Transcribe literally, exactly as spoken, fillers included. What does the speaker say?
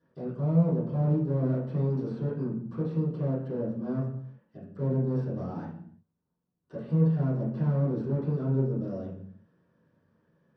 and all the parties thereof change a certain pushing character of mouth and furtiveness of eye. The hint how the coward is lurking under the belly.